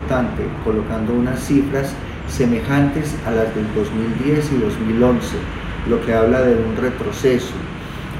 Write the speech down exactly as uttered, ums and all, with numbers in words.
colocando unas cifras semejantes a las del dos mil diez y dos mil once, lo que habla de un retroceso.